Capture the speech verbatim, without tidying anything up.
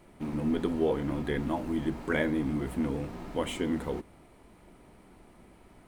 no matter what, you know, they're not really blending with, you know, Russian culture.